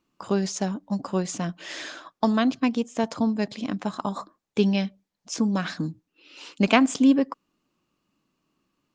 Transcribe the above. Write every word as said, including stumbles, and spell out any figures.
größer und größer. Und manchmal geht's da drum, wirklich einfach auch Dinge zu machen. 'Ne ganz liebe